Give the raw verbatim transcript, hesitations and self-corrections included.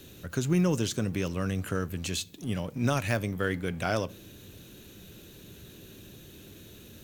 Because we know there's going to be a learning curve in just, you know, not having very good dial-up.